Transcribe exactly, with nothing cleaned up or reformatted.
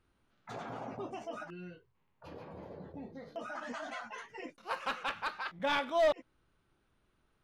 Gago!